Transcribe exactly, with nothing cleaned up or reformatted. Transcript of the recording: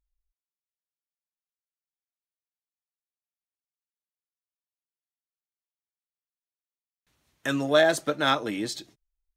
And the last but not least,